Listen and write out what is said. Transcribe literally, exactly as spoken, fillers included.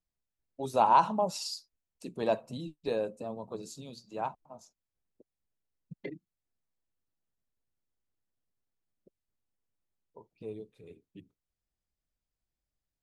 Usa armas? Tipo, ele atira, tem alguma coisa assim, uso de armas? Ok, ok.